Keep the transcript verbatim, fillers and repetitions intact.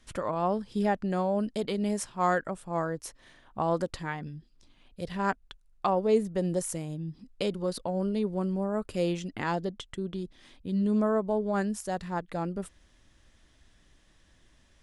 After all, he had known it in his heart of hearts all the time. It had always been the same. It was only one more occasion added to the innumerable ones that had gone before.